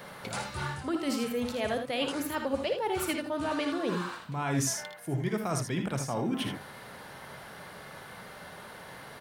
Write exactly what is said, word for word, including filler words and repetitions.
Muitos dizem que ela tem um sabor bem parecido com o do amendoim. Mas formiga faz bem para a saúde?